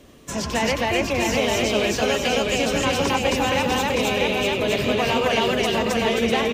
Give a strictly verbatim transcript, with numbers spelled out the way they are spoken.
Se esclarece, esclarece que, que, que sobre todo que es una cosa privada que el colegio colabora en la comunidad.